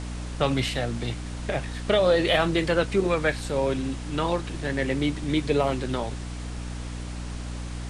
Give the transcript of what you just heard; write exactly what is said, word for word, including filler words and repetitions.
Tommy Shelby. Eh, Però è, è ambientata più verso il nord, cioè nelle Mid- Midland Nord.